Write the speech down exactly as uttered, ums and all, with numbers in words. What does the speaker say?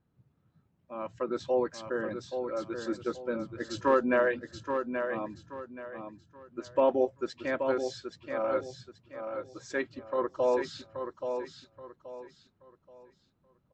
Uh, for this whole experience. Uh, this, whole experience. Uh, this has just been uh, extraordinary, extraordinary, um, extraordinary. Um, this bubble, this this campus, bubble, this campus, uh, this campus, uh, the safety protocols, safety protocols, safety protocols.